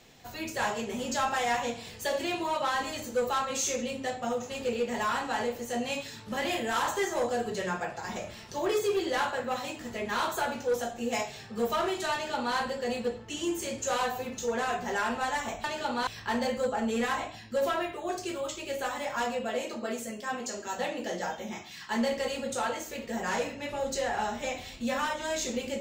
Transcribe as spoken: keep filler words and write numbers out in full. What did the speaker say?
Feet से आगे नहीं जा पाया है। सक्रिय मुंह वाली इस गुफा में शिवलिंग तक पहुंचने के लिए ढलान वाले फिसलने भरे रास्ते से होकर गुजरना पड़ता है। थोड़ी सी भी लापरवाही खतरनाक साबित हो सकती है। गुफा में जाने का मार्ग करीब तीन से चार फीट चौड़ा और ढलान वाला है। जाने का मार्ग अंदर गुफा अंधेरा है। गुफा में टॉर्च की रोशनी के सहारे आगे बढ़े तो बड़ी संख्या में चमगादड़ निकल जाते हैं। अंदर करीब चालीस फीट गहराई में पहुंचे है। यहाँ जो है शिवलिंग